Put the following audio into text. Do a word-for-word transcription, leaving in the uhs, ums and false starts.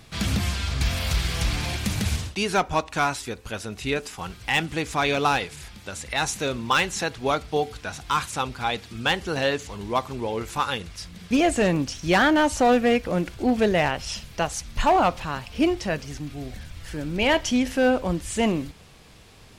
Dieser Podcast wird präsentiert von Amplify Your Life, das erste Mindset-Workbook, das Achtsamkeit, Mental Health und Rock'n'Roll vereint. Wir sind Jana Solveig und Uwe Lersch, das Powerpaar hinter diesem Buch, für mehr Tiefe und Sinn